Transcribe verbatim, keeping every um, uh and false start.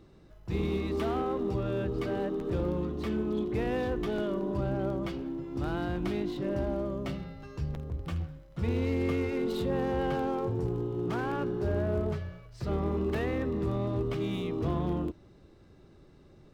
These are words that go together well, my Michelle. Michelle, my belle, Sunday mo keep on.